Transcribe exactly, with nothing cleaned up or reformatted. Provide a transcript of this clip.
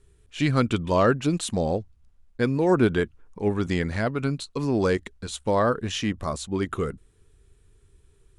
She hunted large and small, and lorded it over the inhabitants of the lake as far as she possibly could.